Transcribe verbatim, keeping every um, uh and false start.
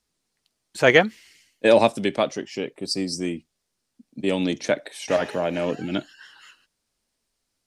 Say again? It'll have to be Patrick Schick because he's the the only Czech striker I know at the minute.